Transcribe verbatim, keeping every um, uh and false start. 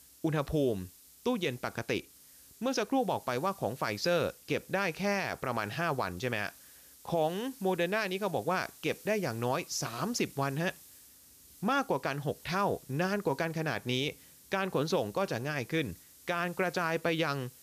อุณหภูมิตู้เย็นปกติเมื่อสักครู่บอกไปว่าของไฟเซอร์เก็บได้แค่ประมาณห้าวันใช่ไหมฮะของโมเดอร์นานี้เขาบอกว่าเก็บได้อย่างน้อยสามสิบวันฮะมากกว่ากันหกเท่านานกว่ากันขนาดนี้การขนส่งก็จะง่ายขึ้นการกระจายไปยัง